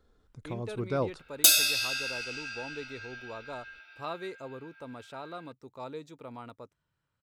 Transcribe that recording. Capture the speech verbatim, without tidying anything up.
The cards were dealt. Intermediate ಪರೀಕ್ಷೆಗೆ ಹಾಜರಾಗಲು ಬಾಂಬೆಗೆ ಹೋಗುವಾಗ ಭಾವೆ ಅವರು ತಮ್ಮ ಶಾಲಾ ಮತ್ತು ಕಾಲೇಜು ಪ್ರಮಾಣಪತ್ರ